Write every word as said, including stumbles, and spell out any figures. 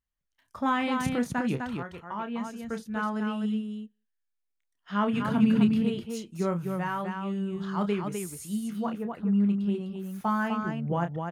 Clients' personality, your target audience's personality, how you how communicate, you communicate your, your value, how they receive what you're communicating. Find what